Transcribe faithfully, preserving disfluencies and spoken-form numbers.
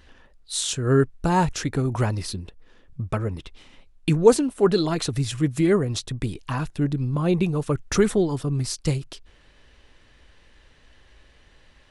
Sir Patrick O'Grandison, Baronet, it wasn't for the likes of his reverence to be after the minding of a trifle of a mistake.